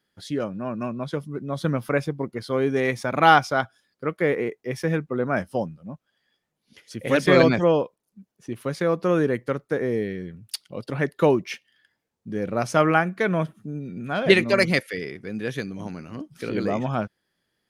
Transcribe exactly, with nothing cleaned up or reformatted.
no, no, no, se, no se me ofrece porque soy de esa raza. Creo que ese es el problema de fondo, ¿no? Si fuese otro, si fuese otro director, eh, otro head coach de raza blanca, no, nada. Director no, en jefe vendría siendo más o menos, ¿no? Creo sí, que vamos a